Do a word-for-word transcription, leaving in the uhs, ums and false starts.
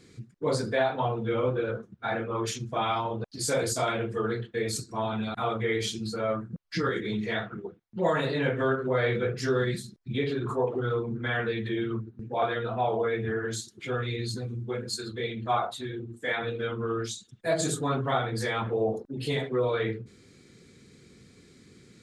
wasn't that long ago that I had a motion filed to set aside a verdict based upon uh, allegations of jury being tampered with. More in an inadvertent way, but juries get to the courtroom, the manner they do, while they're in the hallway, there's attorneys and witnesses being talked to, family members. That's just one prime example. We can't really